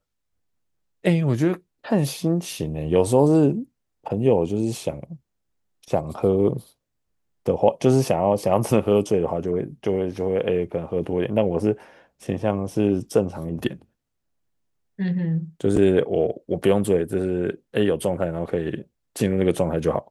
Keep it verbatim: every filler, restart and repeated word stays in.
哎，我觉得看心情呢，有时候是朋友就是想想喝的话，就是想要想要真的喝醉的话，就会就会就会哎，可能喝多一点。但我是倾向是正常一点，嗯哼，就是我我不用醉，就是哎有状态，然后可以进入那个状态就好。